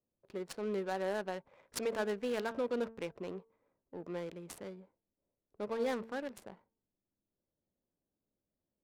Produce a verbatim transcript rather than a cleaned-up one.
Ett liv som nu är över, som inte hade velat någon upprepning, omöjlig i sig. Någon jämförelse.